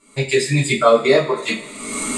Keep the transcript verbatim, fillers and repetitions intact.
¿Qué significado tiene? Porque